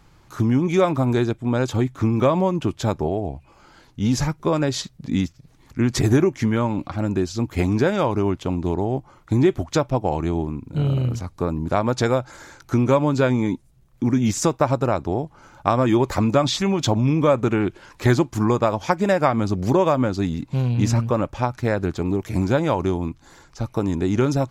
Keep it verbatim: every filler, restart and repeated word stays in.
금융기관 관계자뿐만 아니라 저희 금감원조차도 이 사건의 시, 이를 제대로 규명하는 데 있어서는 굉장히 어려울 정도로 굉장히 복잡하고 어려운 음. 어, 사건입니다. 아마 제가 금감원장이 있었다 하더라도 아마 요 담당 실무 전문가들을 계속 불러다가 확인해 가면서 물어가면서 이, 음. 이 사건을 파악해야 될 정도로 굉장히 어려운 사건인데 이런 사건